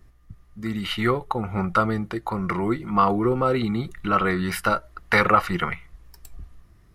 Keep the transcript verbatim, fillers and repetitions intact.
Dirigió, conjuntamente con Rui Mauro Marini, la revista "Terra Firme".